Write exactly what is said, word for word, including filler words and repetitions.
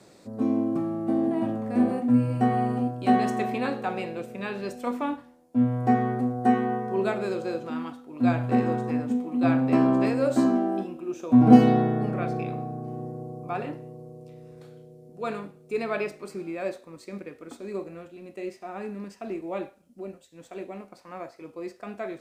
Y en este final también, los finales de estrofa, pulgar, dedos, dedos, nada más, pulgar, dedos, dedos, pulgar, dedos, dedos, e incluso un rasgueo, ¿vale? Bueno, tiene varias posibilidades, como siempre, por eso digo que no os limitéis a, ay, no me sale igual. Bueno, si no sale igual no pasa nada, si lo podéis cantar y os